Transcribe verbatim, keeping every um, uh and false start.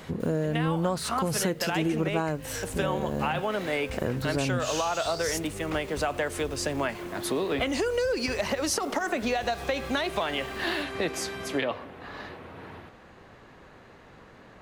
Uh, no nosso conceito de liberdade uh, dos anos Absolutely. And who knew you? It was so perfect. You had that fake knife on you. It's it's real.